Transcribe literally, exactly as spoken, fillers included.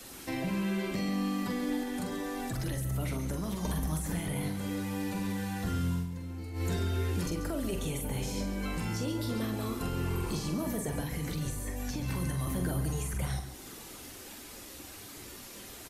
które stworzą domową atmosferę. Gdziekolwiek jesteś. Dzięki, mamo. Zimowe zapachy Breeze. Ciepło domowego ogniska.